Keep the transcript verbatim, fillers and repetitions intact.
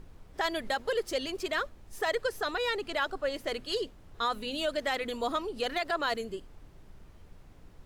తను డబ్బులు చెల్లించినా సరుకు సమయానికి రాకపోయేసరికి ఆ వినియోగదారుని మొహం ఎర్రగా మారింది.